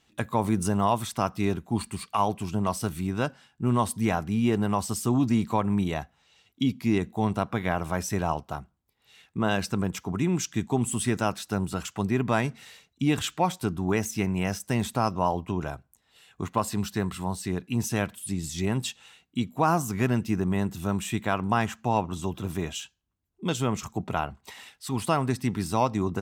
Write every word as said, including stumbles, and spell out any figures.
A covid dezanove está a ter custos altos na nossa vida, no nosso dia-a-dia, na nossa saúde e economia, e que a conta a pagar vai ser alta. Mas também descobrimos que, como sociedade, estamos a responder bem e a resposta do S N S tem estado à altura. Os próximos tempos vão ser incertos e exigentes e quase garantidamente vamos ficar mais pobres outra vez. Mas vamos recuperar. Se gostaram deste episódio